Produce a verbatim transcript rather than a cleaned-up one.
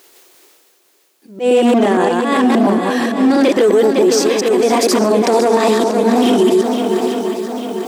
Ven, ánimo, no te preocupes, te verás como todo va a ir muy bien.